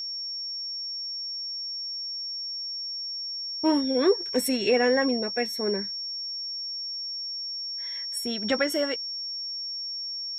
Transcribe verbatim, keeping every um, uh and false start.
Ujú, sí, eran la misma persona. Sí, yo pensé